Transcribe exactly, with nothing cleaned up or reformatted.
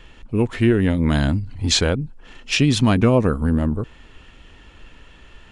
"Look here, young man," he said. "She's my daughter, remember?